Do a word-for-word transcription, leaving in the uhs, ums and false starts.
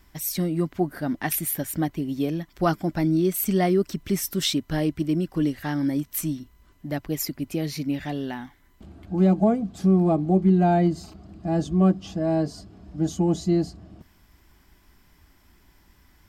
un programme assistance matérielle pour accompagner Silayo qui plus touché par l'épidémie choléra en Haïti, d'après le secrétaire général là. We are going to uh, mobilize as much as resources.